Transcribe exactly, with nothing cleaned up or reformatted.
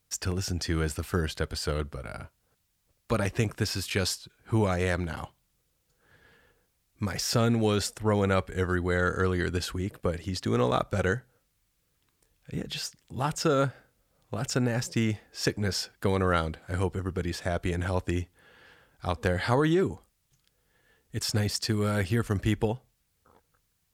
to listen to as the first episode, but uh, but I think this is just who I am now. My son was throwing up everywhere earlier this week, but he's doing a lot better. Yeah, just lots of lots of nasty sickness going around. I hope everybody's happy and healthy out there. How are you? It's nice to uh, hear from people.